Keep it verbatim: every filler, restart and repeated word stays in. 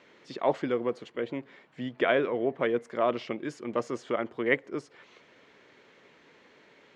sich auch viel darüber zu sprechen, wie geil Europa jetzt gerade schon ist und was das für ein Projekt ist.